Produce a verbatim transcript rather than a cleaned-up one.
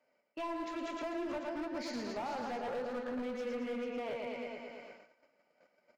Yani çocukların bakımı dışında, özellikle öz bakım becerilerinde